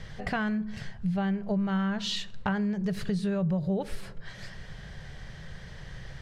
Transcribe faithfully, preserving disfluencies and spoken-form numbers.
כאן van hommage an de friseurberuf.